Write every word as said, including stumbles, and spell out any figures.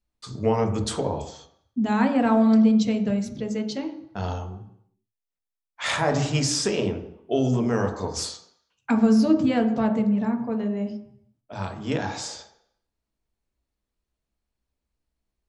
one of the twelve. Da, era unul din cei doisprezece. Um, had he seen all the miracles? A văzut el toate miracolele? Uh, yes.